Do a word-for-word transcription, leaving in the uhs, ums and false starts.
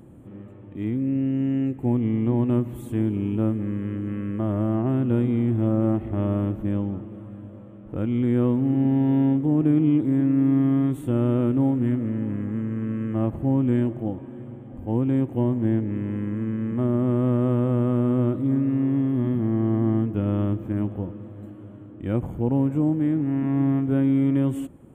إن كل نفس لما عليها حافظ فلينظر الإنسان مما خلق خلق من ماء دافق يخرج من بين